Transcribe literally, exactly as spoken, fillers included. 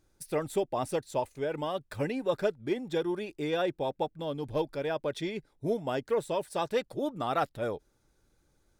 ત્રણસો પાંસઠ સોફ્ટવેરમાં ઘણી વખત બિનજરૂરી એ આઈ પોપઅપનો અનુભવ કર્યા પછી હું માઈક્રોસોફ્ટ સાથે ખૂબ નારાજ થયો.